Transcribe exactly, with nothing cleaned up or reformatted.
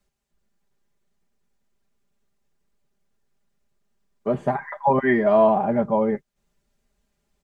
بس حاجة قوية، اه حاجة قوية.